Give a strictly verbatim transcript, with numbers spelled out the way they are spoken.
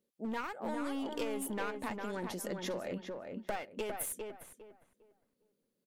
not only not only is not packing lunch is a joy, joy, but it's, it's